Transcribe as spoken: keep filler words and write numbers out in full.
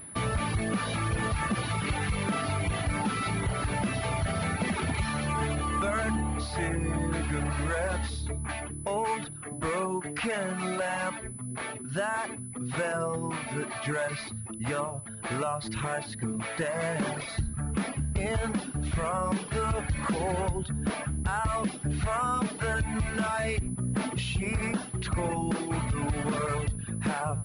Burnt cigarettes, old broken lamp, that velvet dress, your lost high school dance. In from the cold, out from the night, she told the world how